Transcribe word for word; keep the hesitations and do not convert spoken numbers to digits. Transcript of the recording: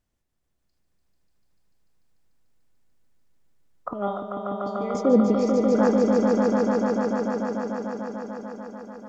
Kalau dia sih lebih suka